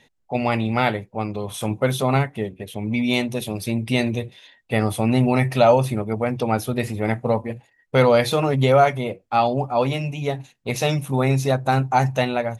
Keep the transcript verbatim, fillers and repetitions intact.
como animales, cuando son personas que, que son vivientes, son sintientes, que no son ningún esclavo, sino que pueden tomar sus decisiones propias. Pero eso nos lleva a que aún, a hoy en día esa influencia tan hasta en la